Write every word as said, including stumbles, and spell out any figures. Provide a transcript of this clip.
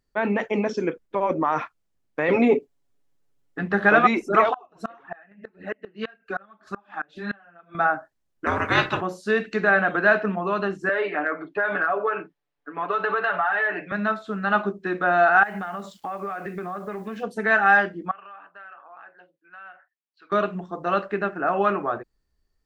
بقى ننقي الناس اللي بتقعد معاها، فاهمني؟ انت كلامك فدي دي أول. الصراحه صح، يعني انت في الحته ديت كلامك صح، عشان انا لما لو رجعت بصيت كده انا بدات الموضوع ده ازاي، يعني لو جبتها من الاول الموضوع ده بدا معايا الادمان نفسه، ان انا كنت بقى قاعد مع ناس صحابي وقاعدين بنهزر وبنشرب سجاير عادي، مره واحده راح واحد لافف لنا سيجاره مخدرات كده في الاول، وبعد